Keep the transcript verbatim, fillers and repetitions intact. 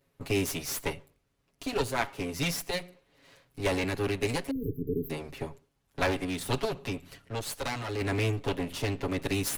che esiste. Chi lo sa che esiste? Gli allenatori degli atleti, per esempio. L'avete visto tutti, lo strano allenamento del centometrista